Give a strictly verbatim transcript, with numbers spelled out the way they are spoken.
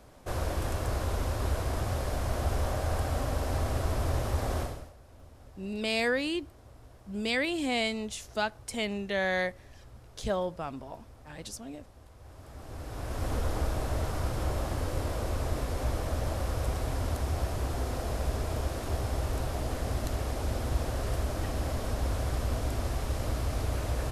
Married, marry Hinge, fuck Tinder, kill Bumble. I just want to get...